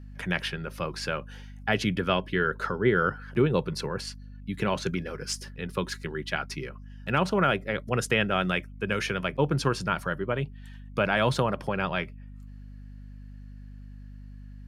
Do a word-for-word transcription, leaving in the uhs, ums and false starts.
connection to folks. So as you develop your career doing open source, you can also be noticed and folks can reach out to you. And I also want to like, I want to stand on like the notion of like open source is not for everybody, but I also want to point out like